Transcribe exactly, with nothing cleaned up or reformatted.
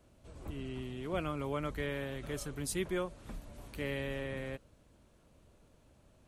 Y bueno, lo bueno que, que es el principio, que